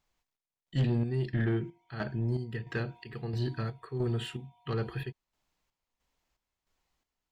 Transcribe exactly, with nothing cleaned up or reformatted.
Il naît le à Niigata et grandit à Kōnosu dans la préfecture.